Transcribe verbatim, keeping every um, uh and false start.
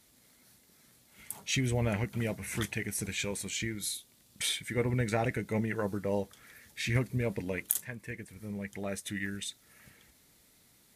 She was one that hooked me up with free tickets to the show. So she was, if you go to an Exotica, go meet Rubber Doll. She hooked me up with like ten tickets within like the last two years.